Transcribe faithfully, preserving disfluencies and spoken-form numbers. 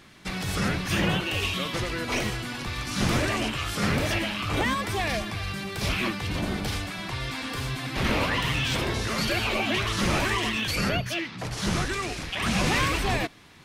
Counter!